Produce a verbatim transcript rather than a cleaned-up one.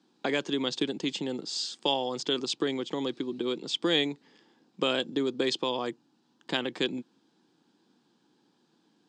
I got to do my student teaching in the fall instead of the spring, which normally people do it in the spring, but do with baseball, I kind of couldn't